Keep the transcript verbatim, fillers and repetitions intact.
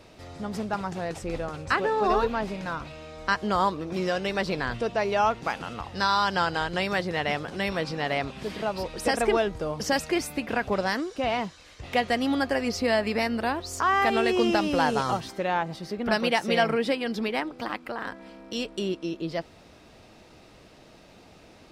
No em senta massa bé els cigrons. Ah, no? Podeu imaginar. Ah, no, millor no imaginar. Tot allò, bueno, no. No, no, no, no imaginarem, no imaginarem. Tot, revo tot revuelto. Que, saps què estic recordant? Què? Que tenim una tradició de divendres Ai! que no l'he contemplada. Ostres, això sí que no Però pot mira, ser. Mira el Roger i ens mirem, clar, clar, i, i, i, i ja...